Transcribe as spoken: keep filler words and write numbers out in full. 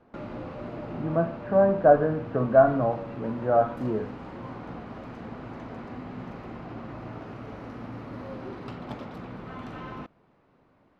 You must try Garden Stroganoff when you are here.